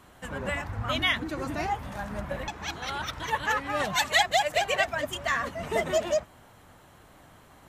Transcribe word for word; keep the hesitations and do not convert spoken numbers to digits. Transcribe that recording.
Nina, ¿mucho gusto? Igualmente. Es que tiene pancita.